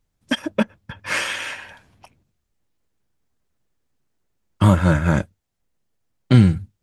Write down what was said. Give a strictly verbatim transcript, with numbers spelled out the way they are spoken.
はいはいはい。うん。